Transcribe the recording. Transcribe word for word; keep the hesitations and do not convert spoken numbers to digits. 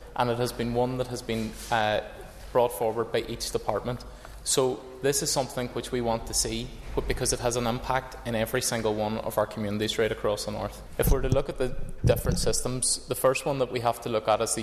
and it has been one that has been uh, brought forward by each department. So this is something which we want to see, but because it has an impact in every single one of our communities right across the north. If we're to look at the different systems, the first one that we have to look at is the